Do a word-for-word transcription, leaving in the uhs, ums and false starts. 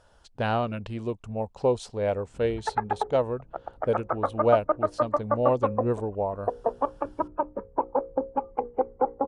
down, and he looked more closely at her face and discovered that it was wet with something more than river water.